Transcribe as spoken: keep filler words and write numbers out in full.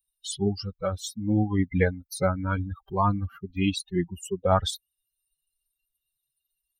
служат основой для национальных планов и действий государств.